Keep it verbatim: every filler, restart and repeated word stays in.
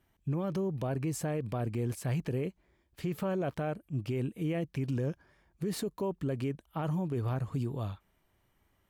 ᱱᱚᱣᱟ ᱫᱚ ᱵᱟᱨᱜᱮᱥᱟᱭ ᱵᱟᱨᱜᱮᱞ ᱥᱟᱹᱦᱤᱛᱨᱮ ᱯᱷᱤᱯᱷᱟ ᱞᱟᱛᱟᱨ ᱜᱮᱞ ᱮᱭᱟᱭ ᱛᱤᱨᱞᱟᱹ ᱵᱤᱥᱥᱚᱠᱟᱯ ᱞᱟᱹᱜᱤᱫ ᱟᱨᱦᱚᱸ ᱵᱮᱣᱦᱟᱨ ᱦᱩᱭᱩᱜᱼᱟ ᱾